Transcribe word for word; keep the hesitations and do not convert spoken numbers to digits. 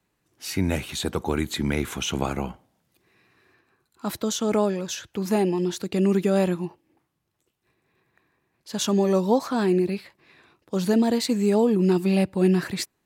συνέχισε το κορίτσι με ύφος σοβαρό. Αυτός ο ρόλος του δαίμονα στο καινούριο έργο. Σας ομολογώ, Χάινριχ, πως δεν μ' αρέσει διόλου να βλέπω ένα Χριστ...